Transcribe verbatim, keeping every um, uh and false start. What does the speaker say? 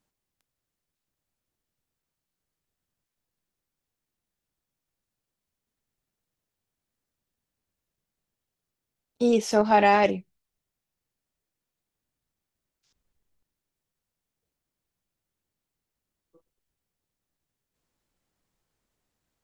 Isso, é o Harari.